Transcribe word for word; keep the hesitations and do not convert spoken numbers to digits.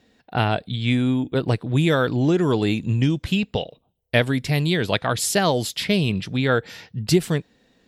uh, you like we are literally new people every ten years. Like our cells change. We are different